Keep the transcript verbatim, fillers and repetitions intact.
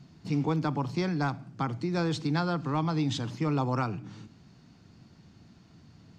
cincuenta por ciento la partida destinada al programa de inserción laboral.